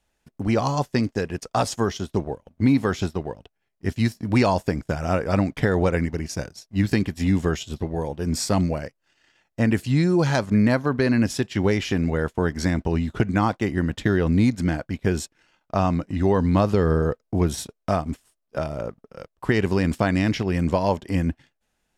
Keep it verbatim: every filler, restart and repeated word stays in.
we all think that it's us versus the world, me versus the world. If you, we all think that. I, I don't care what anybody says. You think it's you versus the world in some way. And if you have never been in a situation where, for example, you could not get your material needs met because um, your mother was um, uh, creatively and financially involved in